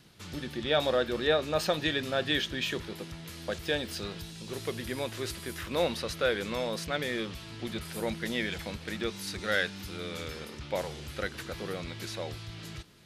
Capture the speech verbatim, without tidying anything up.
Будет Илья Мародер. Я на самом деле надеюсь, что еще кто-то подтянется. Группа «Бегемот» выступит в новом составе, но с нами будет Ромка Невелев. Он придет, сыграет э, пару треков, которые он написал